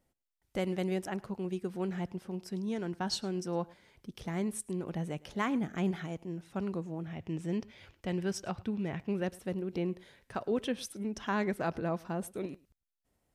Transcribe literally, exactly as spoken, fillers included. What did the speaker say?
Denn wenn wir uns angucken, wie Gewohnheiten funktionieren und was schon so die kleinsten oder sehr kleine Einheiten von Gewohnheiten sind, dann wirst auch du merken, selbst wenn du den chaotischsten Tagesablauf hast und